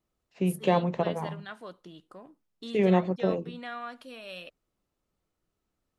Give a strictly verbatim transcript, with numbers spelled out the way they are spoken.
Sí, queda muy Sí, puede ser cargado. una fotico. Y Sí, ya una foto yo de ella. opinaba que